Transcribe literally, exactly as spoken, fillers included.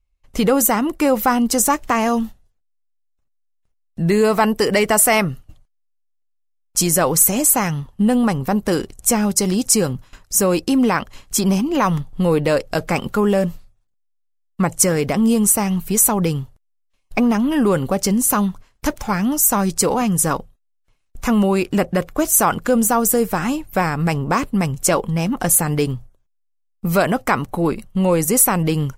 thì đâu dám kêu van cho rác tai ông. Đưa văn tự đây ta xem. Chị Dậu xé sàng, nâng mảnh văn tự trao cho lý trưởng, rồi im lặng, chị nén lòng ngồi đợi ở cạnh câu lơn. Mặt trời đã nghiêng sang phía sau đình. Ánh nắng luồn qua chấn xong, thấp thoáng soi chỗ anh Dậu. Thằng Mùi lật đật quét dọn cơm rau rơi vãi và mảnh bát mảnh chậu ném ở sàn đình. Vợ nó cặm cụi ngồi dưới sàn đình